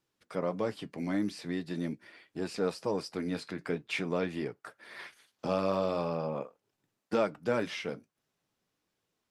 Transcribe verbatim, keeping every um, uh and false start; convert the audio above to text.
В Карабахе, по моим сведениям, если осталось, то несколько человек. А, так, дальше.